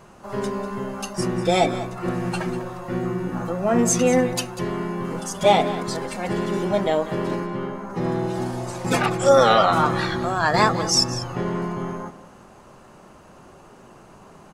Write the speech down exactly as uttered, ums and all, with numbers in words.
It's dead. Another one's here. It's dead. So I tried to get through the window. Ugh. Oh, that was...